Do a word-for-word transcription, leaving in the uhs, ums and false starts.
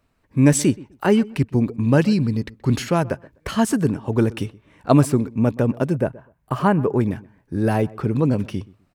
ꯉꯁꯤ ꯑꯌꯨꯛꯀꯤ ꯄꯨꯡ ꯃꯔꯤ ꯃꯤꯅꯤꯠ ꯀꯨꯟꯊ꯭ꯔꯥꯗ ꯊꯥꯖꯗꯅ ꯍꯧꯒꯠꯂꯛꯈꯤ ꯑꯃꯁꯨꯡ ꯃꯇꯝ ꯑꯗꯨꯗ ꯑꯍꯥꯟꯕ ꯑꯣꯏꯅ ꯂꯥꯏ ꯈꯨꯔꯨꯝꯕ ꯉꯝꯈꯤ꯫